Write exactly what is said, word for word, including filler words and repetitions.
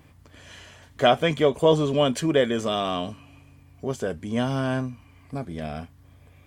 Cause I think your closest one to that is um, what's that? Beyond, not Beyond.